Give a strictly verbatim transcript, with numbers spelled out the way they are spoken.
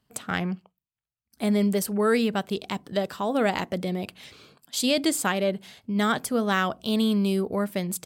time, and then this worry about the ep- the cholera epidemic, she had decided not to allow any new orphans